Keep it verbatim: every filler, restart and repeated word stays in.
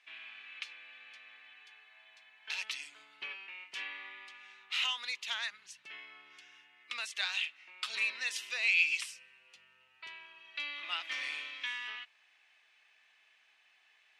I do. How many times must I clean this face? My face.